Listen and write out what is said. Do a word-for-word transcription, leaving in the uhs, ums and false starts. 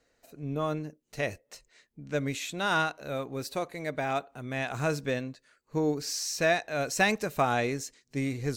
Nun Tet. The Mishnah uh, was talking about a, man, a husband who sa- uh, sanctifies the his